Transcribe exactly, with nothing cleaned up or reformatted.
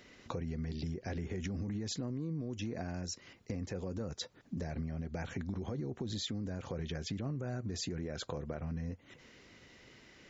کاری ملی علیه جمهوری اسلامی موجی از انتقادات در میان برخی گروه‌های اپوزیسیون در خارج از ایران و بسیاری از کاربران